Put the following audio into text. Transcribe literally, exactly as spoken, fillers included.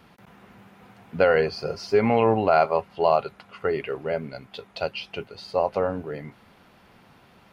There is a similar lava-flooded crater remnant attached to the southern rim.